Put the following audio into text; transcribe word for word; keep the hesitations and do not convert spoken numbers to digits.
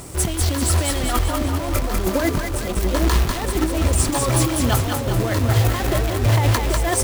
Spanning a whole month of the workplace. It doesn't take a small team to up the work. Have the impact